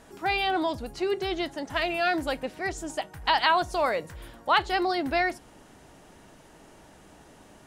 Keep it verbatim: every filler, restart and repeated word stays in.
Prey animals with two digits and tiny arms like the fiercest allosaurids. Watch Emily embarrass